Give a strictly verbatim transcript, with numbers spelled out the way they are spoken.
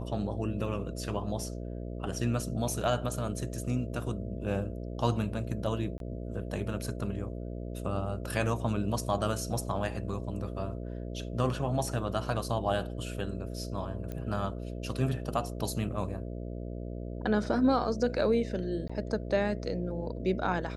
رقم مهول لدولة شبه مصر. على سبيل المثال مصر قعدت مثلا ست سنين تاخد قرض من البنك الدولي تقريبا بستة مليار. فتخيل رقم المصنع ده بس مصنع واحد برقم ده. فدولة شبه مصر هيبقى ده حاجة صعبة عليها تخش في الصناعة يعني. فاحنا شاطرين في الحتة بتاعت التصميم قوي يعني. انا فاهمه قصدك قوي في الحته بتاعت انه بيبقى على